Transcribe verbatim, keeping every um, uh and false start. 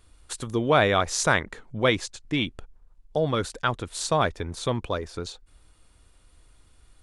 Most of the way I sank waist deep, almost out of sight in some places.